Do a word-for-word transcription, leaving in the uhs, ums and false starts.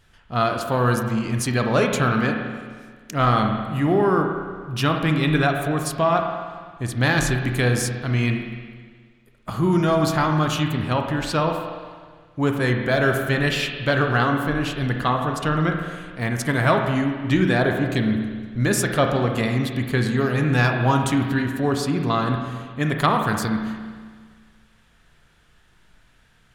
Uh, as far as the N C double A tournament, um, you're jumping into that fourth spot is massive because, I mean, who knows how much you can help yourself with a better finish, better round finish in the conference tournament. And it's going to help you do that if you can miss a couple of games because you're in that one, two, three, four seed line in the conference. And